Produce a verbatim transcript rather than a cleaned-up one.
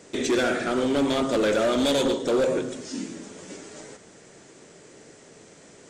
jiraan xanuunno maanta la yidhaahdo maradu tawahud